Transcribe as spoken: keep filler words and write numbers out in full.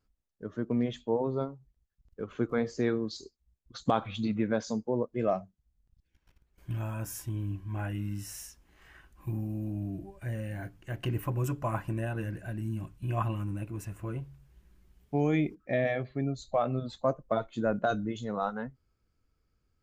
Eu fui com minha esposa, eu fui conhecer os, os parques de diversão por lá, de lá. Ah, sim, mas o, é, aquele famoso parque, né? Ali, ali em em Orlando, né? Que você foi? Fui, é, eu fui nos, qua- nos quatro parques da, da Disney lá, né?